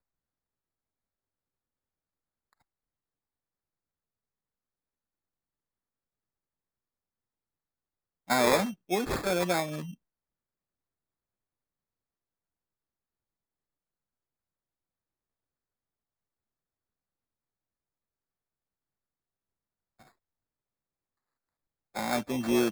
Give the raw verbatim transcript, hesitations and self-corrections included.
Ah, é? Puxa, legal. Ah, entendi.